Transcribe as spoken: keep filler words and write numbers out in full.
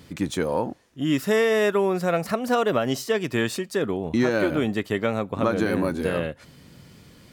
있겠죠. 이 새로운 사랑 삼, 사월에 많이 시작이 돼요, 실제로. 예. 학교도 이제 개강하고 하면. 맞아요, 맞아요. 네.